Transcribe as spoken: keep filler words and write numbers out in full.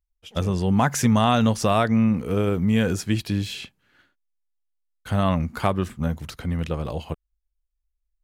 Also so maximal noch sagen, äh, mir ist wichtig, keine Ahnung, Kabel, na gut, das kann ich mittlerweile auch.